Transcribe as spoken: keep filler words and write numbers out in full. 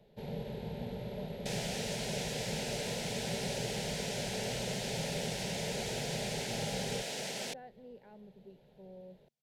Certainly album of the week for